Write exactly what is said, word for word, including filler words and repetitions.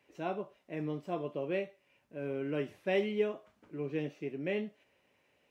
Sabo, e non sabo dove, eh, lo feglio, lo gensirmen,